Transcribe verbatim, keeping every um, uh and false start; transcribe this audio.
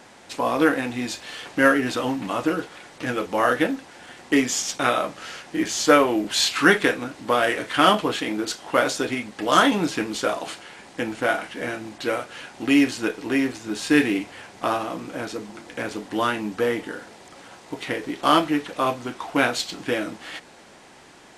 father, and he's married his own mother in the bargain. He's, uh, he's so stricken by accomplishing this quest that he blinds himself, in fact, and uh, leaves the leaves the city um, as a as a blind beggar. Okay, the object of the quest then